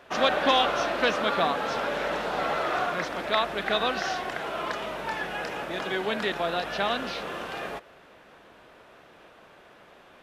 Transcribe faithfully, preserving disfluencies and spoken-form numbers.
Woodcourt, Chris McCart. Chris McCart recovers. Appeared to be winded by that challenge.